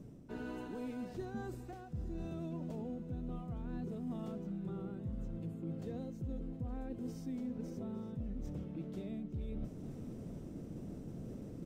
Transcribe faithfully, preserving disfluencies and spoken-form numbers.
We just have to open our eyes, our hearts and minds. If we just look right, we'll see the signs. We can't keep